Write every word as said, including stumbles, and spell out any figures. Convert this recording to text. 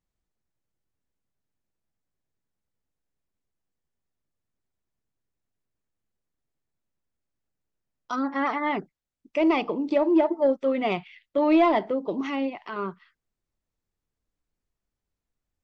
À, à, à, cái này cũng giống giống gu tôi nè. Tôi á là tôi cũng hay à,